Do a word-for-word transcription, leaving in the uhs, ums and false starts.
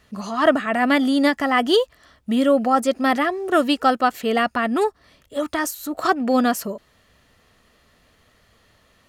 घर भाडामा लिनका लागि मेरो बजेटमा राम्रो विकल्प फेला पार्नु एउटा सुखद बोनस हो।